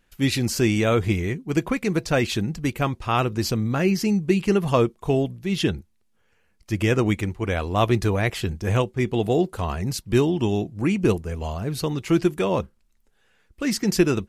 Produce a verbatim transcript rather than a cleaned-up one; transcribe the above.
Vision C E O here with a quick invitation to become part of this amazing beacon of hope called Vision. Together we can put our love into action to help people of all kinds build or rebuild their lives on the truth of God. Please consider the